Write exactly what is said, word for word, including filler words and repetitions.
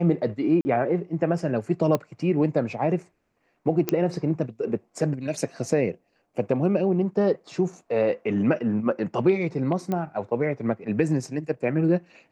تعمل قد إيه يعني أنت مثلًا لو في طلب كتير وأنت مش عارف، ممكن تلاقي نفسك إن أنت بت بتسبب لنفسك خساير، فأنت مهم أوي إن أنت تشوف آآ الم الم طبيعة المصنع أو طبيعة المك الbusiness اللي أنت بتعمله ده